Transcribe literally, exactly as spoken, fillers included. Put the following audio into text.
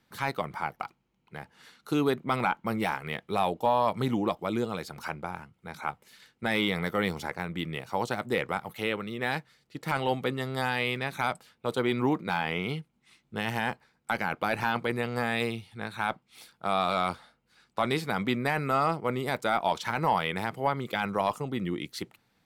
ไข้ก่อนผ่าตัดนะคือบางละบางอย่างเนี่ยเราก็ไม่รู้หรอกว่าเรื่องอะไรสำคัญบ้างนะครับในอย่างในกรณีของสายการบินเนี่ยเขาก็จะอัปเดตว่าโอเควันนี้นะทิศทางลมเป็นยังไงนะครับเราจะบินรูทไหนนะฮะอากาศปลายทางเป็นยังไงนะครับเอ่อตอนนี้สนามบินแน่นเนาะวันนี้อาจจะออกช้าหน่อยนะฮะเพราะว่ามีการรอเครื่องบินอยู่อีกสิบ